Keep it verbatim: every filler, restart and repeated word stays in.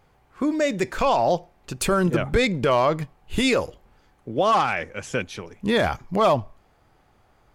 Who made the call to turn yeah. the big dog heel? Why, essentially? Yeah, well,